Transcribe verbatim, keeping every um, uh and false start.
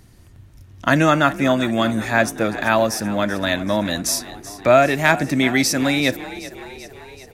I know I'm not the only one who has those Alice in Wonderland moments, but it happened to me recently. If